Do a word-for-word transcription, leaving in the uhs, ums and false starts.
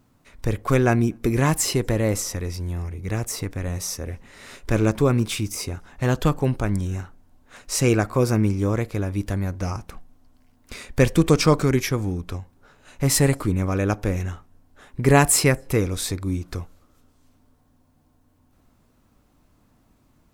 per quella mi- grazie per essere, Signore, grazie per essere, per la tua amicizia e la tua compagnia. Sei la cosa migliore che la vita mi ha dato. Per tutto ciò che ho ricevuto, essere qui ne vale la pena. Grazie a te l'ho seguito.